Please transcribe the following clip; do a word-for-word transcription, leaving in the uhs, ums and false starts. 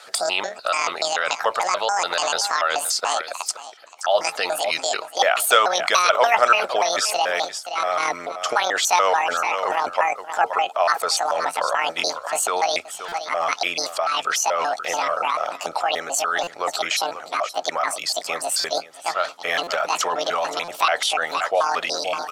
team, um, either at a corporate level and then as far as uh, all the things that you do. Yeah, so we've got over one hundred employees today, um, twenty or so are in our Overland Park corporate office along with our R and D facility, uh, eighty-five or so in our uh, Concordia, Missouri location, about fifty miles east of Kansas City. And uh, that's where we do all the manufacturing, quality,